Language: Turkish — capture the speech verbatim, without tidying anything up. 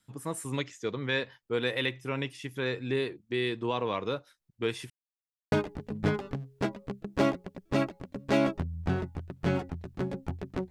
kapısına sızmak istiyordum ve böyle elektronik şifreli bir duvar vardı. Böyle şifre